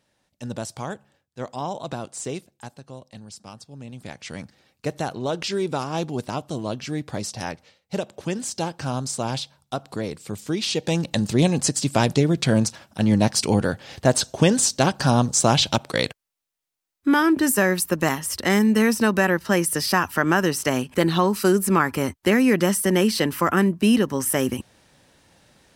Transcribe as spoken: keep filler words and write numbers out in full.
And the best part? They're all about safe, ethical, and responsible manufacturing. Get that luxury vibe without the luxury price tag. Hit up quince.com slash upgrade for free shipping and three sixty-five day returns on your next order. That's quince.com slash upgrade. Mom deserves the best, and there's no better place to shop for Mother's Day than Whole Foods Market. They're your destination for unbeatable savings.